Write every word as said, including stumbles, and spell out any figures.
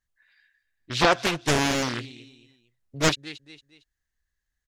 Já tentei.